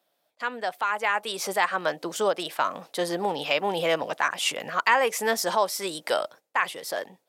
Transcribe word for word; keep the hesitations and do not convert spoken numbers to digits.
他们的发家地是在他们读书的地方，就是慕尼黑慕尼黑的某个大学。然后 Alex 那时候是一个大学生，